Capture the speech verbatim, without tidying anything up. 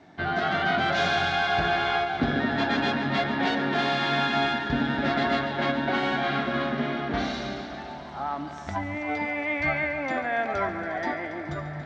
I'm singing in the rain.